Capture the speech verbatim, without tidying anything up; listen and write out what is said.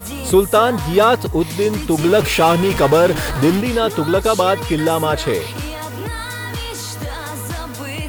સુલતાન ગિયાથ ઉદ્દીન તુગલક શાહની કબર દિલ્હીના તુગલકાબાદ કિલ્લામાં છે.